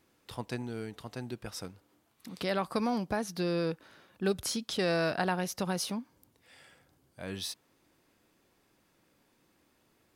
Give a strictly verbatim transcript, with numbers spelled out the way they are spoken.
trentaine, une trentaine de personnes. Ok, alors comment on passe de l'optique à la restauration ? euh, je...